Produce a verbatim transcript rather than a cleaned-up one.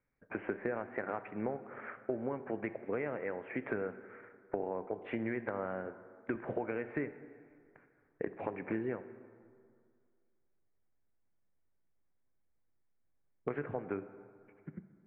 peut se faire assez rapidement, au moins pour découvrir et ensuite euh, pour continuer de progresser et de prendre du plaisir. Moi j'ai trente-deux.